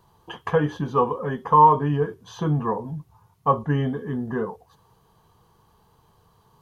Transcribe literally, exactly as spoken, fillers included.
Cases of Aicardi syndrome have been in girls.